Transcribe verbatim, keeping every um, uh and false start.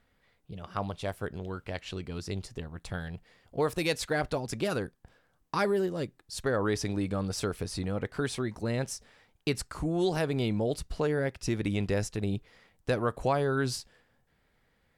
you know, how much effort and work actually goes into their return, or if they get scrapped altogether. I really like Sparrow Racing League on the surface. You know, at a cursory glance, it's cool having a multiplayer activity in Destiny that requires